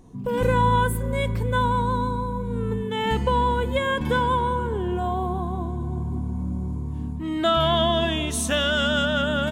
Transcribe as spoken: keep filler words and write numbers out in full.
Праздник нам небо je dalo, najse